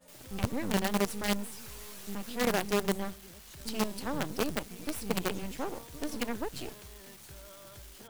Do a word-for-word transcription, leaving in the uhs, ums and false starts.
Apparently none of his friends uh, cared about David enough to tell him, David, this is going to get you in trouble. This is going to hurt you.